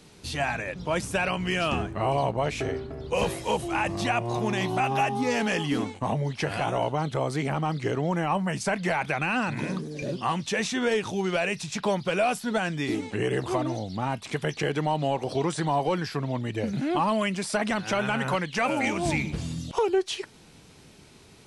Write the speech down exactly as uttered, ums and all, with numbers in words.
شهرت باش سرام بیان. آه باشه. اوف اوف عجب خونه فقط یه میلیون. همون که خرابن تازه هم هم گرونه هم میسر گردنن. هم چشی به خوبی برای چی چی کمپلاس میبندی؟ بریم خانوم مرد که فکر کرده ما مرغ و خروسی معقول نشونمون میده. اما اینجا سگم چال نمیکنه جا فیوزی. حالا چی